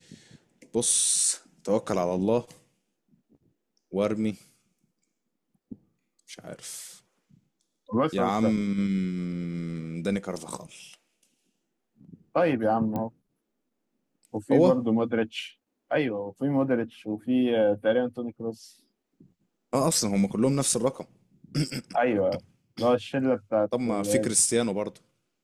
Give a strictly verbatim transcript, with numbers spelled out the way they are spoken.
بص، توكل على الله وارمي. مش عارف بس يا بس عم. داني كارفاخال. طيب يا عم اهو. وفي هو برضه مودريتش. ايوه، وفي مودريتش، وفي آه، تقريبا توني كروس. اه اصلا هم كلهم نفس الرقم. ايوه، اللي هو الشله بتاعت طب ما في ال- كريستيانو برضه.